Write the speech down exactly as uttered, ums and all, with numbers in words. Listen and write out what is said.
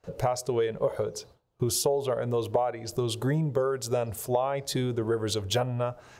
that passed away in Uhud, whose souls are in those bodies. Those green birds then fly to the rivers of Jannah,